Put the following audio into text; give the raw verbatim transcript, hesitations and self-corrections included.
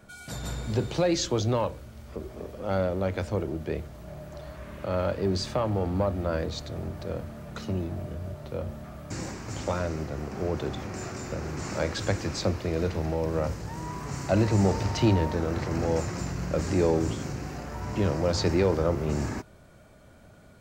The place was not uh, like I thought it would be. Uh, it was far more modernized and uh, clean and uh, planned and ordered. And I expected something a little more, uh, a little more patinaed and a little more of the old. You know, when I say the old, I don't mean